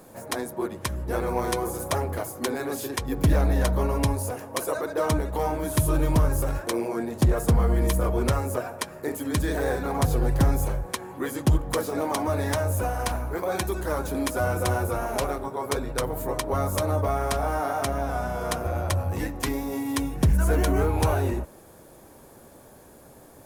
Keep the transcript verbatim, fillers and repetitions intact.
Nice body, ya no one wants to stank us. Melena shit, you piano, ya kono monsa. What's up and down, the call me so ni mansa. Don't want to see some minister bonanza. Into the head, no much of my cancer. Raise a good question, no my money answer. Remember little couch and zazaza. More than go valley, double front, was on a bar. Yeti, send me room, why?